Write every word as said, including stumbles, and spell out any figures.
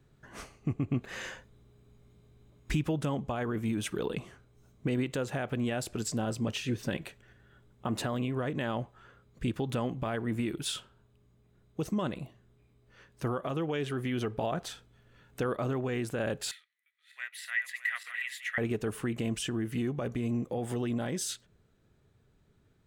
People don't buy reviews, really. Maybe it does happen, yes, but it's not as much as you think. I'm telling you right now, people don't buy reviews with money. There are other ways reviews are bought. There are other ways that websites and companies try to get their free games to review by being overly nice.